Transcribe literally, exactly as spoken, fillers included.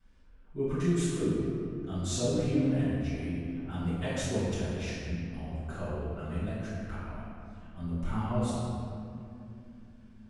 will produce food and so human energy and the exploitation of coal and electric power and the powers